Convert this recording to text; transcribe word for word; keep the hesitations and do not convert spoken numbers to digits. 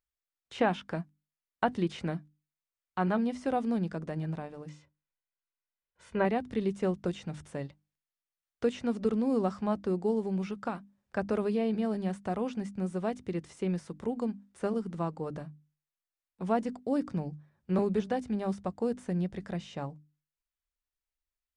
Чашка. Отлично. Она мне все равно никогда не нравилась. Снаряд прилетел точно в цель. Точно в дурную лохматую голову мужика, которого я имела неосторожность называть перед всеми супругом целых два года. Вадик ойкнул, но убеждать меня успокоиться не прекращал.